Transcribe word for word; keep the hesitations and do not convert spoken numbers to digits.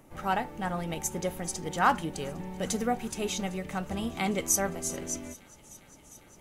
Product not only makes the difference to the job you do, but to the reputation of your company and its services.